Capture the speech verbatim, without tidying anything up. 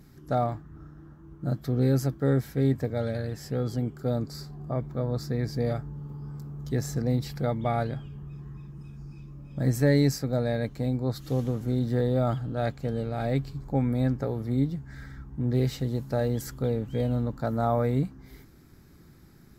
Tá, ó. Natureza perfeita, galera. E seus encantos. Ó, pra vocês verem, ó. Que excelente trabalho. Mas é isso, galera. Quem gostou do vídeo aí, ó, dá aquele like, comenta o vídeo. Não deixa de estar inscrevendo no canal aí.